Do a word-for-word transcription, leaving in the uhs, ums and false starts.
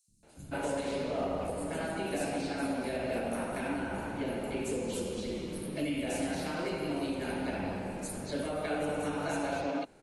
Atau karena tidak bisa menjaga makanan yang dikonsumsi, hendaknya saling mengingatkan. Sebab kalau rumah tangga